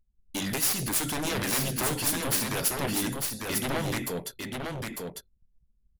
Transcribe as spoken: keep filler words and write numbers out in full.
Il décide de soutenir des habitants qui se considèrent spoliés et demandent des comptes. Et demandent des comptes.